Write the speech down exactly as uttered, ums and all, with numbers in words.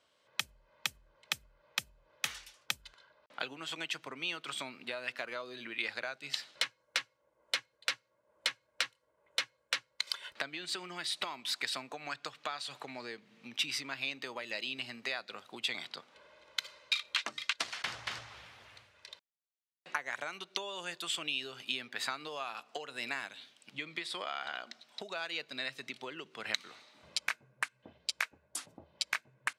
Algunos son hechos por mí, otros son ya descargados de librerías gratis. También usé unos stomps, que son como estos pasos como de muchísima gente o bailarines en teatro. Escuchen esto. Agarrando todos estos sonidos y empezando a ordenar, yo empiezo a jugar y a tener este tipo de loop, por ejemplo.